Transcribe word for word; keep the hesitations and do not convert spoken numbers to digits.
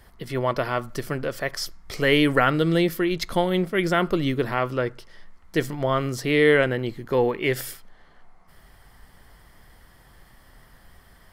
if you want to have different effects play randomly for each coin, for example, you could have like different ones here, and then you could go if